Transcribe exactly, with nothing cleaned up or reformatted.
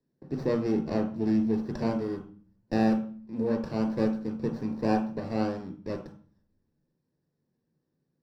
This ever, I believe, was to kind of add more context and put some facts behind, like,